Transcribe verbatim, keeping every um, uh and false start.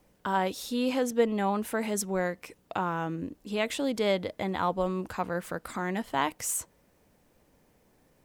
Uh, he has been known for his work. Um, he actually did an album cover for Carnifex.